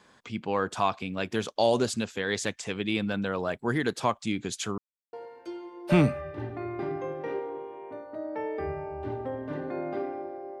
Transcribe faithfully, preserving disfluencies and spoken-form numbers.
people are talking like there's all this nefarious activity, and then they're like, we're here to talk to you because Tariq. Hmm.